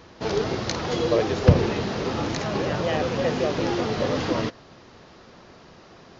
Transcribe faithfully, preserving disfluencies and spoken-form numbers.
Yeah, because